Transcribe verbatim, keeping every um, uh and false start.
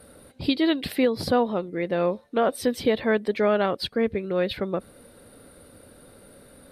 He didn't feel so hungry, though, not since he had heard the drawn-out scraping noise from up